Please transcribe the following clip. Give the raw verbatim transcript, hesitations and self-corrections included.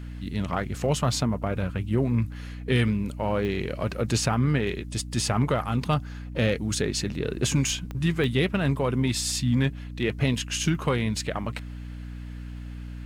en række forsvarssamarbejder i regionen, øhm, og, og, og det, samme, det, det samme gør andre af U S A's allierede. Jeg synes, lige hvad Japan angår det mest sigende, det japansk-sydkoreanske amerikanske